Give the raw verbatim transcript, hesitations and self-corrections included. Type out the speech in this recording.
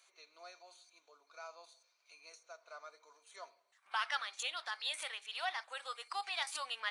de nuevos involucrados en esta trama de corrupción. Vaca Mancheno también se refirió al acuerdo de cooperación en